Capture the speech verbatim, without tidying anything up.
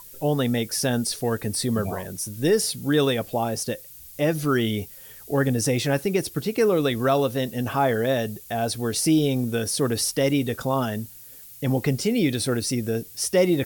only makes sense for consumer yeah. brands. This really applies to every organization. I think it's particularly relevant in higher ed as we're seeing the sort of steady decline, and we'll continue to sort of see the steady